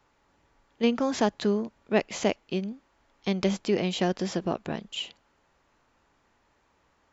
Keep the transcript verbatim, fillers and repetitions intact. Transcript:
Lengkong Satu Rucksack Inn and Destitute and Shelter Support Branch